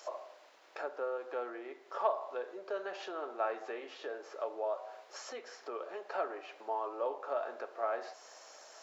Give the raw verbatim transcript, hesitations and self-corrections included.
category called the Internationalizations Award seeks to encourage more local enterprise